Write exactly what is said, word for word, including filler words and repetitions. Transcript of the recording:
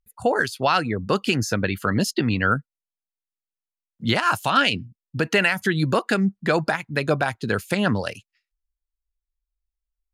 Of course, while you're booking somebody for a misdemeanor, yeah, fine. But then after you book them, go back, they go back to their family.